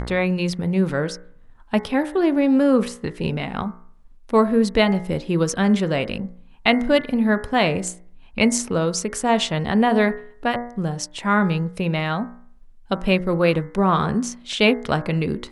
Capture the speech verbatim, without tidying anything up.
During these maneuvers, I carefully removed the female, for whose benefit he was undulating, and put in her place, in slow succession, another, but less charming female, a paperweight of bronze, shaped like a newt,